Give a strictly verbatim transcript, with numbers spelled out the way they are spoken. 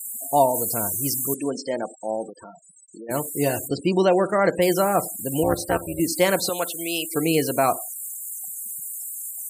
all the time. He's doing stand-up all the time. You know? Yeah. Those people that work hard, it pays off. The more stuff you do, stand-up so much for me, for me is about